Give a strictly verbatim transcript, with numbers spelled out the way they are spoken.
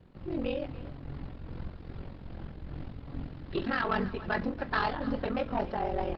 ไม่มีอีกห้าวันสิบวันฉันก็ตายแล้วฉันจะไปไม่พอใจอะไร